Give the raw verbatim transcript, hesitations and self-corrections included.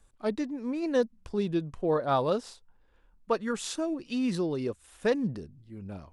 I didn't mean it," pleaded poor Alice. "But you're so easily offended, you know."